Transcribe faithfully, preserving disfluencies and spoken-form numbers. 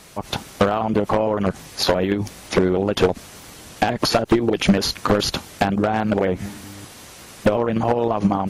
walked around the corner, saw you, threw a little axe at you which missed, cursed, and ran away. You're in whole of Mount